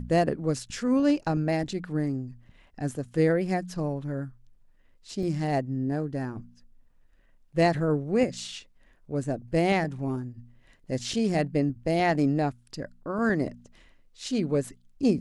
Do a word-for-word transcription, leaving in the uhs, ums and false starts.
that it was truly a magic ring, as the fairy had told her. She had no doubt that her wish was a bad one, that she had been bad enough to earn it. She was